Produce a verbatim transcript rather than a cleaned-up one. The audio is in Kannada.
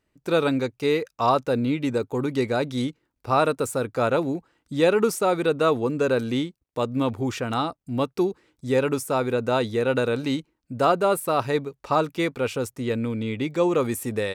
ಚಿತ್ರರಂಗಕ್ಕೆ ಆತ ನೀಡಿದ ಕೊಡುಗೆಗಾಗಿ ಭಾರತ ಸರ್ಕಾರವು, ಎರಡು ಸಾವಿರದ ಒಂದರಲ್ಲಿ ಪದ್ಮಭೂಷಣ ಮತ್ತು ಎರಡು ಸಾವಿರದ ಎರಡರಲ್ಲಿ ದಾದಾಸಾಹೇಬ್ ಫಾಲ್ಕೆ ಪ್ರಶಸ್ತಿಯನ್ನು ನೀಡಿ ಗೌರವಿಸಿದೆ.